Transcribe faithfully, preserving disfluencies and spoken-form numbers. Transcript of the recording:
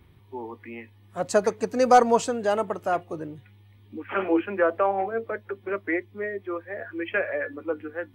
वो होती है। अच्छा, तो कितनी बार मोशन जाना पड़ता है आपको दिन में? मुझसे मोशन जाता हूँ मैं, बट मेरा पेट में जो है हमेशा मतलब जो है